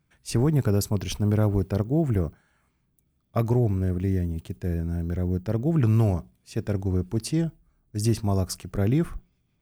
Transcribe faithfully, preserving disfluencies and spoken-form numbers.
Сегодня, когда смотришь на мировую торговлю, огромное влияние Китая на мировую торговлю, но все торговые пути, здесь Малакский пролив,